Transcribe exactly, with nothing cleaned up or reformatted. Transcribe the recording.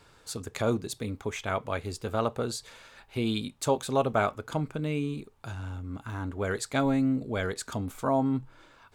of the code that's being pushed out by his developers. He talks a lot about the company um, and where it's going, where it's come from.